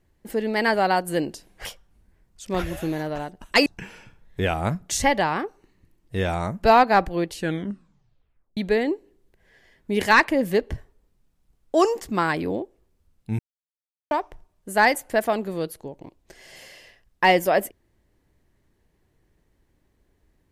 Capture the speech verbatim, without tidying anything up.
für den Männersalat sind. Schon mal gut für den Männersalat. Ei- ja. Cheddar. Ja. Burgerbrötchen. Zwiebeln. Miracle Whip. Und Mayo. Mhm. Salz, Pfeffer und Gewürzgurken. Also als